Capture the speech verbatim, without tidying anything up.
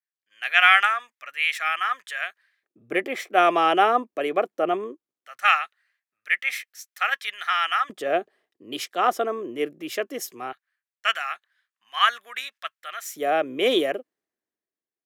नगराणां प्रदेशानां च ब्रिटिश् नामानां परिवर्तनं तथा ब्रिटिश् स्थलचिह्नानां च निष्कासनं निर्दिशति स्म। तदा माल्गुडी पत्तनस्य मेयर्